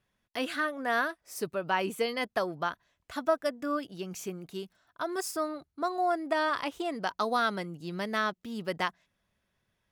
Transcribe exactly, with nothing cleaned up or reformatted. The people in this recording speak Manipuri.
ꯑꯩꯍꯥꯛꯅ ꯁꯨꯄꯔꯚꯥꯏꯖꯔꯅ ꯇꯧꯕ ꯊꯕꯛ ꯑꯗꯨ ꯌꯦꯡꯁꯤꯟꯈꯤ ꯑꯃꯁꯨꯡ ꯃꯉꯣꯟꯗ ꯑꯍꯦꯟꯕ ꯑꯋꯥꯃꯟꯒꯤ ꯃꯅꯥ ꯄꯤꯕꯗ